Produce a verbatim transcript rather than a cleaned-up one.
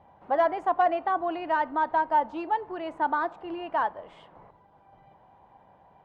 बता दें, सपा नेता बोले राजमाता का जीवन पूरे समाज के लिए एक आदर्श।